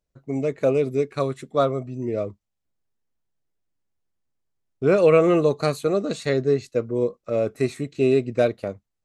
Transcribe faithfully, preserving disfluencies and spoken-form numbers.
Aklımda kalırdı. Kauçuk var mı bilmiyorum. Ve oranın lokasyonu da şeyde işte bu e, Teşvikiye'ye giderken.